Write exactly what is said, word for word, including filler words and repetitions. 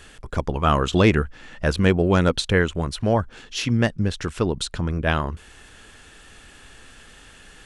A couple of hours later, as Mabel went upstairs once more, she met Mister Phillips coming down.